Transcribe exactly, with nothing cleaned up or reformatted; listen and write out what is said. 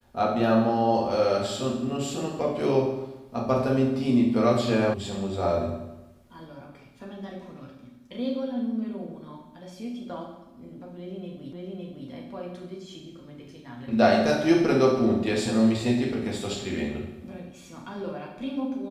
Abbiamo, eh, so, non sono proprio appartamentini, però c'è, possiamo usare. Allora, ok, fammi andare con ordine. Regola numero uno. Adesso io ti do proprio le linee guida, le linee guida e poi tu decidi come declinarle. Dai, intanto io prendo appunti, eh, se non mi senti perché sto scrivendo. Bravissimo. Allora, primo punto.